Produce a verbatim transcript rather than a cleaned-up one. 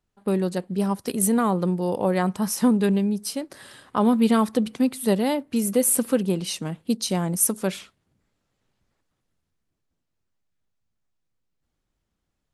böyle olacak. Bir hafta izin aldım bu oryantasyon dönemi için. Ama bir hafta bitmek üzere bizde sıfır gelişme. Hiç yani sıfır.